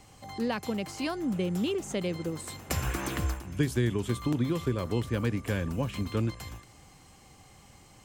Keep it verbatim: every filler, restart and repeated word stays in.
La conexión de mil cerebros. Desde los estudios de La Voz de América en Washington,